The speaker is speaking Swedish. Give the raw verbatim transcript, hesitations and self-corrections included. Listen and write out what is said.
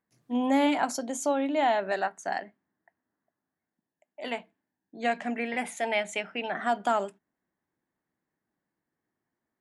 Nej, alltså det sorgliga är väl att så här, eller jag kan bli ledsen när jag ser skillnad. Hade allt